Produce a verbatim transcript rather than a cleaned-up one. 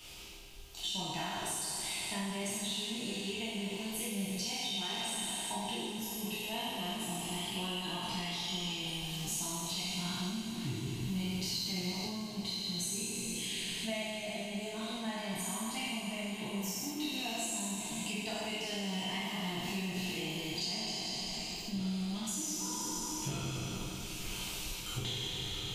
Und da ist, dann wäre es eine schöne Idee, wenn du uns in den Chat schreibst, ob du uns gut hören kannst. Und vielleicht wollen wir auch gleich den Soundcheck machen mhm. mit dem und Musik. Wenn wir machen mal den Soundcheck und wenn du uns gut hörst, dann gib doch bitte einfach eine fünf in den Chat. Machst du es mal? Ja. Gut.